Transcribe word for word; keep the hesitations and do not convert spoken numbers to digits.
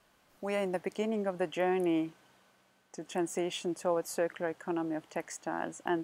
We are in the beginning of the journey to transition towards circular economy of textiles, and